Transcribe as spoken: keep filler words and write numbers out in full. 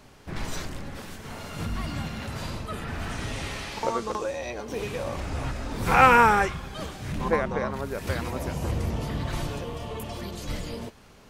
Cuando ven, auxilio. ¡Ay! Pega, pega, no me pega, no me